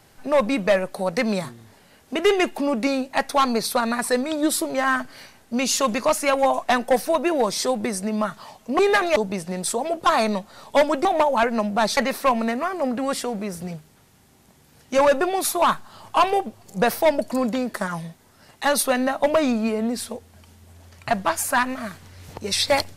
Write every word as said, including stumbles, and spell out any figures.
no be be record me a me de me kunu din eto ameso ana se me use me a me show because ye wo enkofo bi wo show business ma me na me show business so omo buy no omo di omo ware no ba shade from ne no anom di wo show business ye we bi mu so a omo be form kunu din kan ho enso ene omo yiye ni so e ba sa na ye hwe